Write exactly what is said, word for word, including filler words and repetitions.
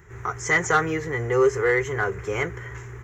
since I'm using the newest version of GIMP,